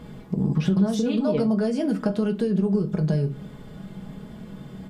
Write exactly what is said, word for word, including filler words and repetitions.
У нас же много магазинов, которые то и другое продают.